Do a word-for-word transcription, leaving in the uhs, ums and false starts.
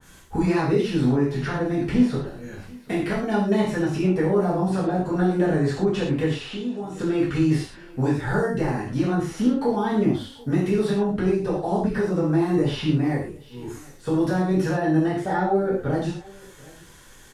who you have issues with to try to make peace with them. Yeah. And coming up next, en la siguiente hora, vamos a hablar con una linda radioescucha because she wants to make peace with her dad. Llevan cinco años metidos en un pleito, all because of the man that she married. Oof. So we'll dive into that in the next hour, but I just